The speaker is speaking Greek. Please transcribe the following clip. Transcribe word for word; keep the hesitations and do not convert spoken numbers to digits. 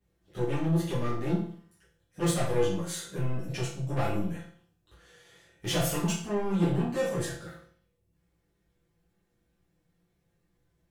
Το οποίο όμως και μάντι είναι ο σταυρός μας, είναι και ως που κουβαλούμε. Έχει ανθρώπους που γεννούνται χωρίς ακρά.